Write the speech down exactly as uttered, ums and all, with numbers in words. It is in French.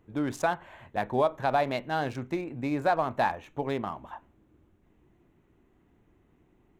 deux cents. La coop travaille maintenant à ajouter des avantages pour les membres.